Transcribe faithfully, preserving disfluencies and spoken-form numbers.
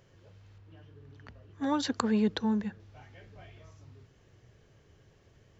музыка в ютубе